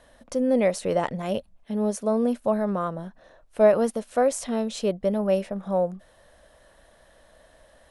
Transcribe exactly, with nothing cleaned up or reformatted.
in the nursery that night and was lonely for her mama, for it was the first time she had been away from home.